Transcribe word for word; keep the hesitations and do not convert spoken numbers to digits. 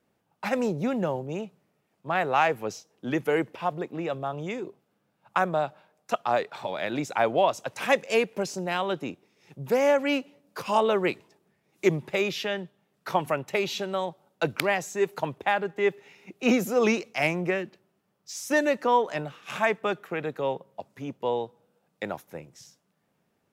I mean, you know me. My life was lived very publicly among you. I'm a, I, or at least I was, a type A personality. Very choleric, impatient, confrontational, aggressive, competitive, easily angered, cynical and hypercritical of people and of things.